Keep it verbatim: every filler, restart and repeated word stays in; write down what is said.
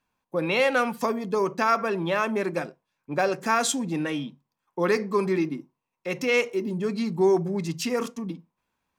ko nenan fawi dow tabal nyamirgal ngal kasuji nayi o reggodiri ɗi ete eɗi jogi gobuji certuɗi.